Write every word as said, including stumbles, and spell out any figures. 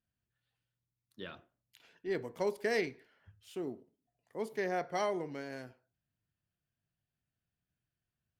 Yeah. Yeah, but Coach K, shoot, Coach K had power, man.